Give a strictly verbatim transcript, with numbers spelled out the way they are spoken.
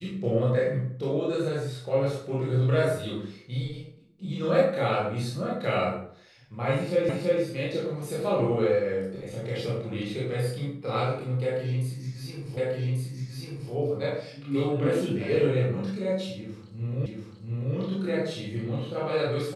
de ponta em todas as escolas públicas do Brasil. E, e não é caro, isso não é caro. Mas, infeliz- infelizmente, é como você falou, é, essa questão política parece que entrava que não quer que a gente se desenvolva, que a gente se desenvolva, né? Porque o brasileiro ele é muito criativo, muito, muito criativo e muito trabalhador